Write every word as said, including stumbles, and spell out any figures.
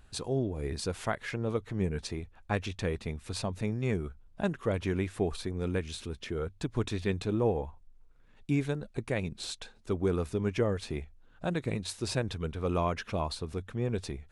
is always a fraction of a community agitating for something new and gradually forcing the legislature to put it into law, even against the will of the majority and against the sentiment of a large class of the community,